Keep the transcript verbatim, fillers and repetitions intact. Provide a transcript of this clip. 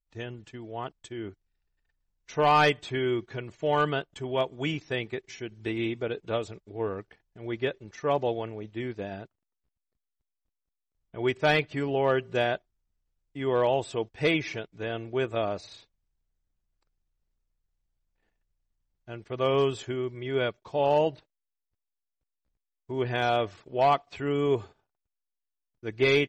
tend to want to try to conform it to what we think it should be, but it doesn't work. And we get in trouble when we do that. And we thank you, Lord, that you are also patient then with us. And for those whom you have called, who have walked through the gate